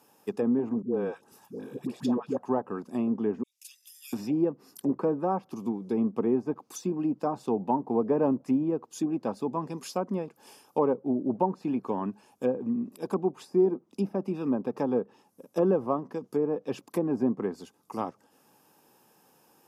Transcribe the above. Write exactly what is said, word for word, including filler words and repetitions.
até mesmo da, que se chama track record em inglês, havia um cadastro do, da empresa que possibilitasse ao banco, ou a garantia que possibilitasse ao banco emprestar dinheiro. Ora, o, o Banco Silicon uh, acabou por ser, efetivamente, aquela alavanca para as pequenas empresas. Claro,